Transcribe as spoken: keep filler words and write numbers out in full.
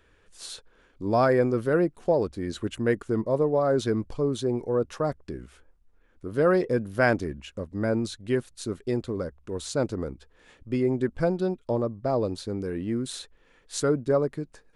lie in the very qualities which make them otherwise imposing or attractive. The very advantage of men's gifts of intellect or sentiment being dependent on a balance in their use, so delicate,